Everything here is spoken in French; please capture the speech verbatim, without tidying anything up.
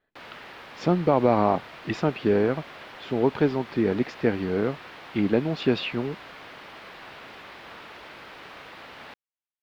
Sainte Barbara et saint Pierre sont représentés à l'extérieur et l'Annonciation